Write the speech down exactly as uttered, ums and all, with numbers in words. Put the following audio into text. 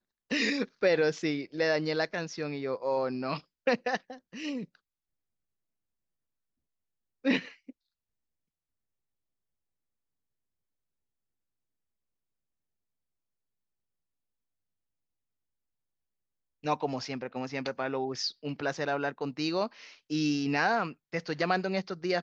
Pero sí, le dañé la canción y yo, oh no. No, como siempre, como siempre, Pablo, es un placer hablar contigo. Y nada, te estoy llamando en estos días